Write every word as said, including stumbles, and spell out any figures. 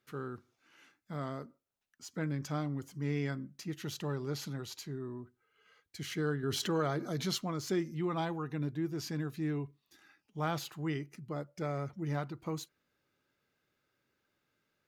for uh, spending time with me and Teacher Story listeners to to share your story. I, I just want to say you and I were going to do this interview last week, but uh, we had to post.